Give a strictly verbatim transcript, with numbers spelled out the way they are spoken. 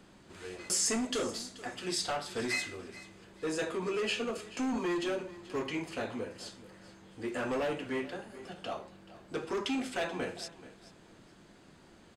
Symptoms actually starts very slowly. There is accumulation of two major protein fragments, the amyloid beta and the tau. The protein fragments